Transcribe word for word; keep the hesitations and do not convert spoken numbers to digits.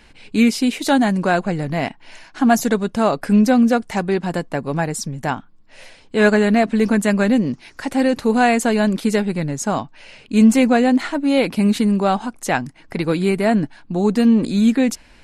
일시 휴전안과 관련해 하마스로부터 긍정적 답을 받았다고 말했습니다. 이와 관련해 블링컨 장관은 카타르 도하에서 연 기자회견에서 인질 관련 합의의 갱신과 확장, 그리고 이에 대한 모든 이익을